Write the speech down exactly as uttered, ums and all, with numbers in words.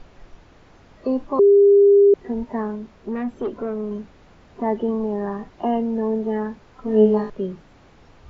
Epok kentang, nasi goreng, daging merah, and Nyonya kuih lapis.